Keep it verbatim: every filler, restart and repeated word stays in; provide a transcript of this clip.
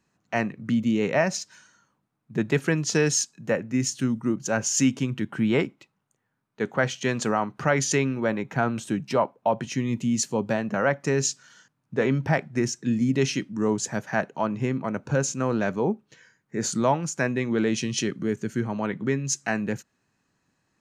and B D A S, the differences that these two groups are seeking to create, the questions around pricing when it comes to job opportunities for band directors, the impact these leadership roles have had on him on a personal level, his long-standing relationship with the Philharmonic Winds, and the